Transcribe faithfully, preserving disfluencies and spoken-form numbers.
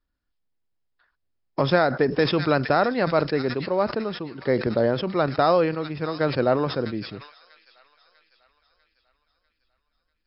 O sea, te, te suplantaron y aparte de que tú probaste los, su- que, que te habían suplantado, ellos no quisieron cancelar los servicios.